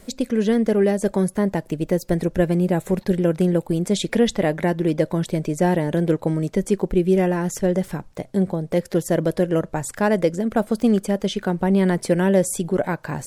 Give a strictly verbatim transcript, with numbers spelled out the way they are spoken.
Polițiștii clujeni derulează constant activități pentru prevenirea furturilor din locuințe și creșterea gradului de conștientizare în rândul comunității cu privire la astfel de fapte. În contextul sărbătorilor pascale, de exemplu, a fost inițiată și campania națională Sigur Acasă.